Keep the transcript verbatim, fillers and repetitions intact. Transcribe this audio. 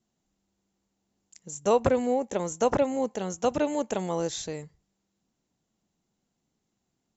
с добрым утром с добрым утром с добрым утром малыши